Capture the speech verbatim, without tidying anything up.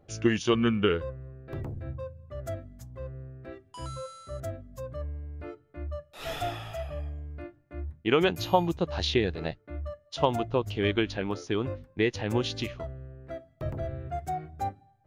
수도 있었는데. 이러면 처음부터 다시 해야 되네. 처음부터 계획을 잘못 세운 내 잘못이지. 휴.